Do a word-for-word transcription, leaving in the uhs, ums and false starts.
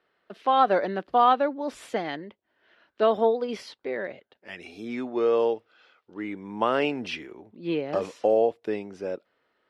the Father, and the Father will send the Holy Spirit. And he will remind you yes. of all things that